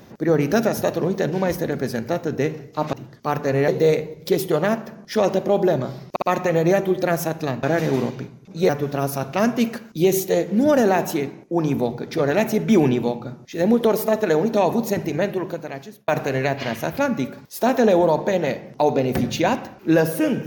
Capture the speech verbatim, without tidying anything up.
Prioritatea Statelor Unite nu mai este reprezentată de apatic. Parteneriat de chestionat și o altă problemă. Parteneriatul transatlantic al Europei. Parteneriatul transatlantic este nu o relație univocă, ci o relație biunivocă. Și de multe ori Statele Unite au avut sentimentul că de acest parteneriat transatlantic, statele europene au beneficiat, lăsând